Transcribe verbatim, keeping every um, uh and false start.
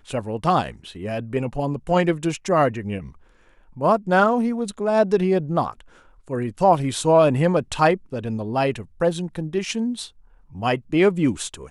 Several times he had been upon the point of discharging him, but now he was glad that he had not, for he thought he saw in him a type that in the light of present conditions might be of use to him.